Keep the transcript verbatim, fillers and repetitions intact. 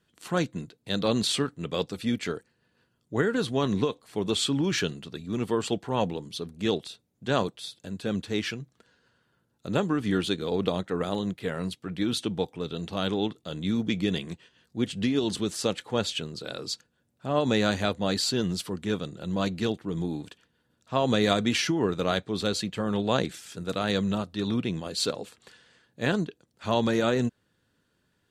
frightened and uncertain about the future. Where does one look for the solution to the universal problems of guilt, doubt, and temptation? A number of years ago, Doctor Alan Cairns produced a booklet entitled A New Beginning, which deals with such questions as, how may I have my sins forgiven and my guilt removed? How may I be sure that I possess eternal life and that I am not deluding myself? And how may I